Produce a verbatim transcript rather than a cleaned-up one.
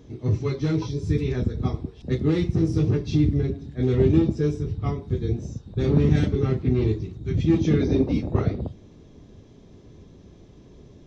of what Junction City has accomplished. A great sense of achievement and a renewed sense of confidence that we have in our community. The future is indeed bright.